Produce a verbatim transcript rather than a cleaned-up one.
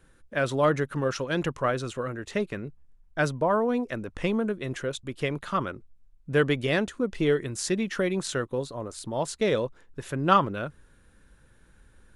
as larger commercial enterprises were undertaken, as borrowing and the payment of interest became common, there began to appear in city trading circles on a small scale the phenomena